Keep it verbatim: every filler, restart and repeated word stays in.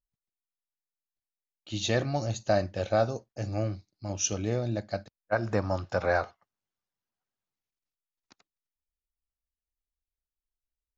Guillermo está enterrado en un mausoleo en la Catedral de Montreal.